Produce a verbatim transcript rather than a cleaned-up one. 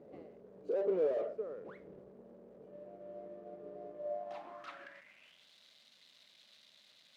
Open it up. Sir.